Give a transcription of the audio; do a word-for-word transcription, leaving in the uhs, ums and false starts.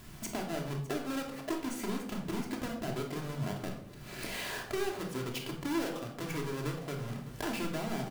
Спокойно, в купе с резким приступом поветренной нервы. Плохо, девочки, плохо, пожалела Верховная. Ожидала.